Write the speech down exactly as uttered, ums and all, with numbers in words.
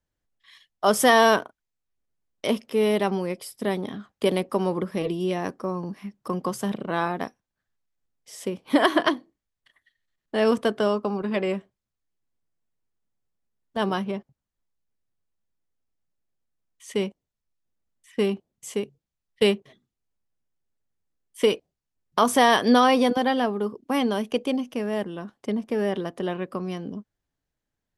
O sea, es que era muy extraña. Tiene como brujería con, con cosas raras. Sí. Me gusta todo con brujería. La magia. Sí, sí, sí, sí, sí. O sea, no, ella no era la bruja. Bueno, es que tienes que verla. Tienes que verla, te la recomiendo.